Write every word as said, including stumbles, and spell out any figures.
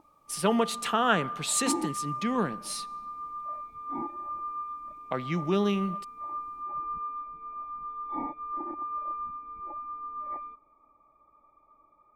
So much time, persistence, endurance. Are you willing to